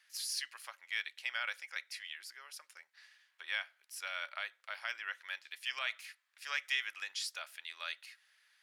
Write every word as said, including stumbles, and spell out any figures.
It's super fucking good. It came out, I think, like two years ago or something. But yeah, it's uh, I, I highly recommend it. If you like if you like David Lynch stuff and you like